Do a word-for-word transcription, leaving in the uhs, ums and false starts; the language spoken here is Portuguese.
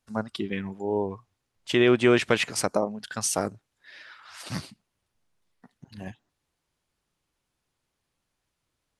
semana que vem. Não vou. Tirei o dia hoje pra descansar, tava muito cansado. É.